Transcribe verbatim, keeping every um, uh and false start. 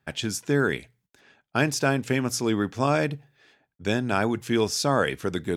match his theory. Einstein famously replied, "Then I would feel sorry for the good